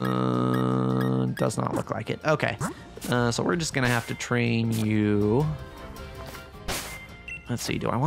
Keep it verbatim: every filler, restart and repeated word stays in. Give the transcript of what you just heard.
Uh, does not look like it. Okay. Uh, so we're just going to have to train you. Let's see. Do I want